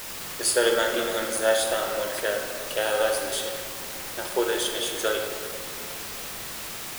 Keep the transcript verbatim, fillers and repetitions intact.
پسر من این هم زشت تحمل کرد که عوض میشه، نه خودش نه چیزایی.